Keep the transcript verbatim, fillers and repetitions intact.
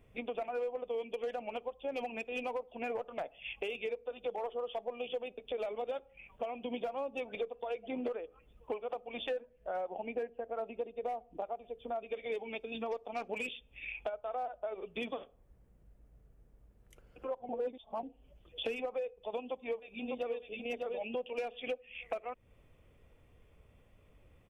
কিন্তু জানা যাবে বলে তদন্তকারীরা মনে করছেন। এবং নেতাজিনগর খুনের ঘটনায় এই গ্রেপ্তারিকে বড়সড় সাফল্য হিসেবেই দেখছে লালবাজার। কারণ তুমি জানো যে বিগত কয়েকদিন ধরে কলকাতা পুলিশের হোমগার্ড শাখার আধিকারিকেরা, ডাকাতি সেকশনের আধিকারিকেরা এবং নেতাজিনগর থানার পুলিশ তারা দীর্ঘ রকম হয়ে সেইভাবে তদন্ত কিভাবে এগিয়ে নিয়ে যাবে সেই নিয়ে একটা বন্ধ চলে আসছিল। তার কারণ